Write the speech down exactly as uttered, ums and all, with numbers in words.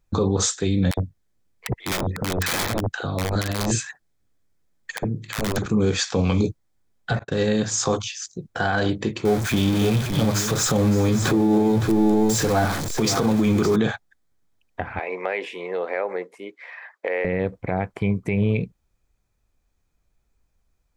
nunca gostei, né? E tal, mas é muito pro meu estômago. Até só te escutar e ter que ouvir é uma situação muito, sei lá, o estômago embrulha. Ah, imagino, realmente, é, para quem tem